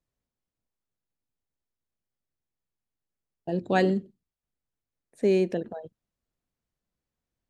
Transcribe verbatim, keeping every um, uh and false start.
Tal cual. Sí, tal cual.